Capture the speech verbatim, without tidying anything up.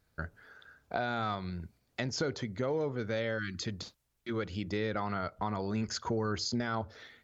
Um, and so to go over there and to do what he did on a on a links course. Now,